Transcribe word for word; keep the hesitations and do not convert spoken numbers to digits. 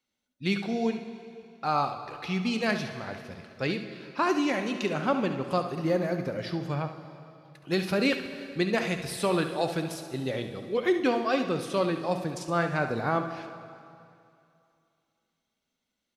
ليكون آه كيو بي ناجح مع الفريق. طيب هذه يعني يمكن أهم النقاط اللي أنا أقدر أشوفها للفريق من ناحية السوليد أوفنس اللي عندهم. وعندهم أيضا سوليد أوفنس لاين هذا العام